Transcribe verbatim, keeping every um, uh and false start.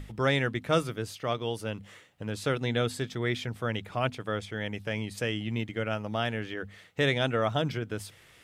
brainer because of his struggles, and, and there's certainly no situation for any controversy or anything. You say you need to go down the minors, you're hitting under one hundred this